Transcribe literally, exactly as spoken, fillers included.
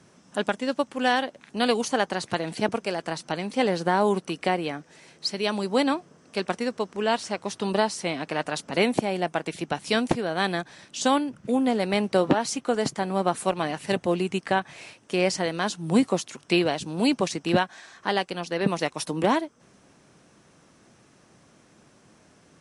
Al Partido Popular no le gusta la transparencia porque la transparencia les da urticaria. Sería muy bueno que el Partido Popular se acostumbrase a que la transparencia y la participación ciudadana son un elemento básico de esta nueva forma de hacer política, que es además muy constructiva, es muy positiva, a la que nos debemos de acostumbrar